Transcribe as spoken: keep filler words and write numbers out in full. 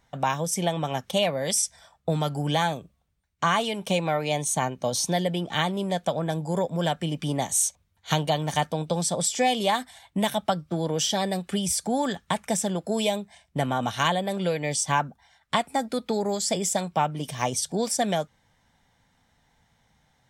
trabaho silang mga carers o magulang. Ayon kay Marian Santos na labing anim na taon ng guro mula Pilipinas. Hanggang nakatungtong sa Australia, nakapagturo siya ng preschool at kasalukuyang namamahala ng Learners Hub at nagtuturo sa isang public high school sa Melbourne.